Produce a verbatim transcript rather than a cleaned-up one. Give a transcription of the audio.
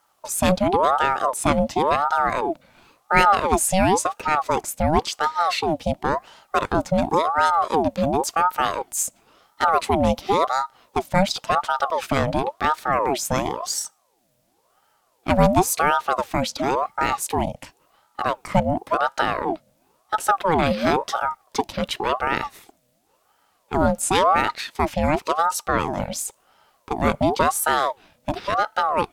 centered making in seventeen ninety-one, ran out a series of conflicts through which the Haitian people would ultimately win independence from France, and which would make Haiti the first country to be founded by former slaves. I read this story for the first time last week, and I couldn't put it down, except when I had to, to catch my breath. I won't say much for fear of giving spoilers, but let me just say that had it been written